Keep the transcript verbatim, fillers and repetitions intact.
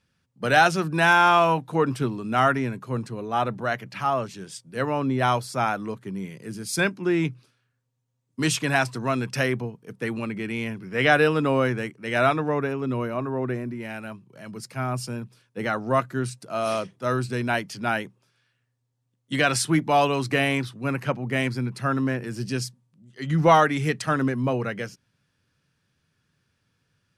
But as of now, according to Lunardi and according to a lot of bracketologists, they're on the outside looking in. Is it simply Michigan has to run the table if they want to get in? They got Illinois. They they got on the road to Illinois, on the road to Indiana and Wisconsin. They got Rutgers uh, Thursday night tonight. You got to sweep all those games, win a couple games in the tournament. Is it just you've already hit tournament mode, I guess?